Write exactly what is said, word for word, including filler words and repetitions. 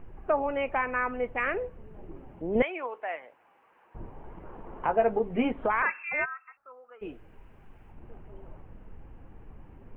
तो होने का नाम निशान नहीं होता है। अगर बुद्धि स्वास्थ्य तो हो गई,